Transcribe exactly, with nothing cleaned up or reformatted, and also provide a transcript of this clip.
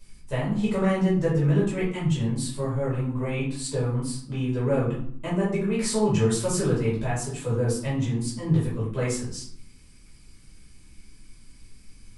Then he commanded that the military engines for hurling great stones leave the road, and that the Greek soldiers facilitate passage for those engines in difficult places.